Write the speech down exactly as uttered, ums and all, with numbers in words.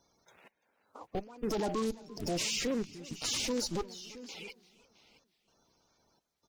Au moine de l'abbaye de Schulze,